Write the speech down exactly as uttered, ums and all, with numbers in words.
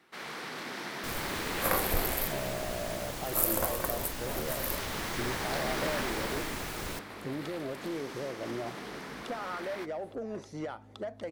呃，爱情高烧，所以啊，其他的嘢，總之我知佢係咁樣。家下咧有公事啊，一定。